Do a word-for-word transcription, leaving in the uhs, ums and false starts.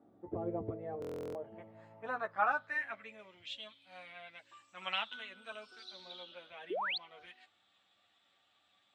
பாதுகாப்பு இல்லை அந்த கராத்தே அப்படிங்கிற ஒரு விஷயம் நம்ம நாட்டில் எந்த அளவுக்கு நம்மள வந்து அது அறிமுகமானது